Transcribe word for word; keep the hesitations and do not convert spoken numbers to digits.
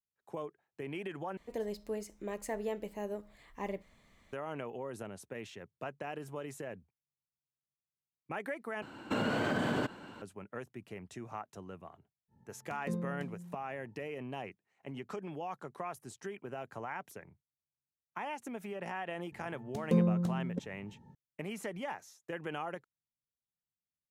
Quote, they needed one... Después, Max había empezado a... Rep- There are no oars on a spaceship, but that is what he said. My great-grand... was when Earth became too hot to live on. The skies burned with fire day and night, and you couldn't walk across the street without collapsing. I asked him if he had had any kind of warning about climate change, and he said yes, there'd been articles...